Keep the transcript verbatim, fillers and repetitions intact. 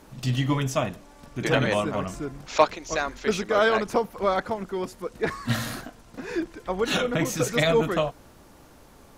Did you go inside? The yeah, bottom bottom. Fucking Sam Fisher. There's a guy on the top. Well, I can't go, but yeah. I wouldn't want to go to the top.